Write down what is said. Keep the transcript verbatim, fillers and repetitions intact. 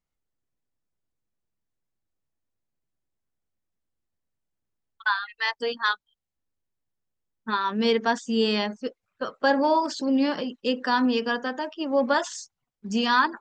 हाँ मैं तो यहाँ, हाँ मेरे पास ये है फिर, पर वो सुनियो एक काम ये करता था कि वो बस जियान